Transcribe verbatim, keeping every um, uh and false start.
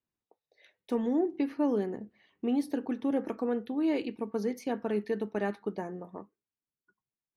Тому – півхвилини. Міністр культури прокоментує і пропозиція перейти до порядку денного.